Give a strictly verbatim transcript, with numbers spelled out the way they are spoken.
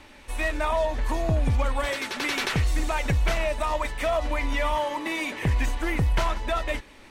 And the old coons what raised me. Seems like the feds always come when you're on knee. The streets fucked up, they